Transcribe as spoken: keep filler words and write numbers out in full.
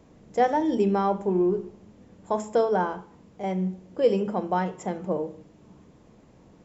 Jalan Limau Purut Hostel Lah and Guilin Combined Temple